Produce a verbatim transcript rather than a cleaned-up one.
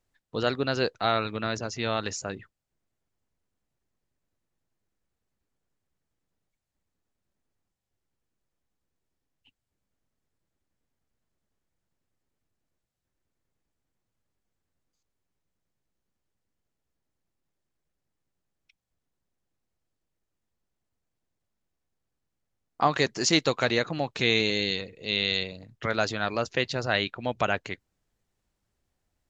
¿Vos alguna, se- alguna vez has ido al estadio? Aunque t- sí, tocaría como que eh, relacionar las fechas ahí como para que